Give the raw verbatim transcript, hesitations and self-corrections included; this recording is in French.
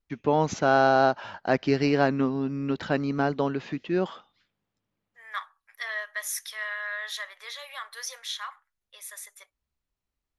Tu penses à acquérir un, au- notre animal dans le futur? Non, euh, parce que j'avais déjà eu un deuxième chat et ça s'était